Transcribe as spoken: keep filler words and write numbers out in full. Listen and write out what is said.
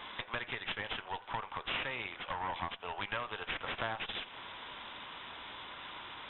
Medicaid expansion will, quote-unquote, save a rural hospital. We know that it's the fastest